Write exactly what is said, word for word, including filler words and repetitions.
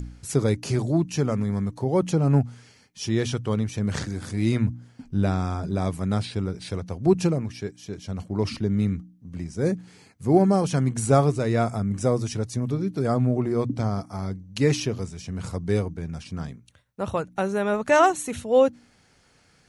חוסר ההיכרות שלנו עם המקורות שלנו, שיש הטוענים שהם הכרחיים לה, להבנה של, של התרבות שלנו, ש, ש, שאנחנו לא שלמים בלי זה. והוא אמר שהמגזר הזה היה, המגזר הזה של הציונות הדתית היה אמור להיות הגשר הזה שמחבר בין השניים. נכון. אז מבקר הספרות